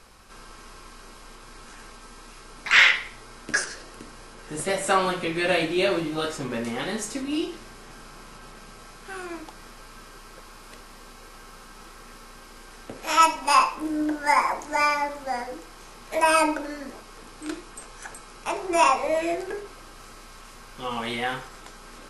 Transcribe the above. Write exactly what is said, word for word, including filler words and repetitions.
Does that sound like a good idea? Would you like some bananas to eat? Oh, yeah?